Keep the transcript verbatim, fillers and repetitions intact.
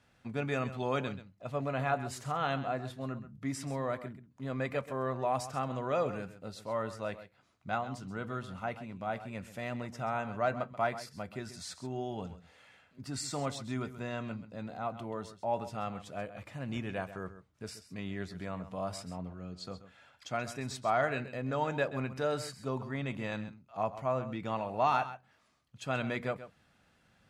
I'm going to be unemployed, and if I'm going to have this time, I just want to be somewhere where I could, you know, make up for lost time on the road, if, as far as like mountains and rivers and hiking and biking and family time and riding my bikes with my kids to school and just so much to do with them and, and outdoors all the time, which I, I kind of needed after this many years of being on the bus and on the road. So trying to stay inspired and, and knowing that when it does go green again, I'll probably be gone a lot, trying to make up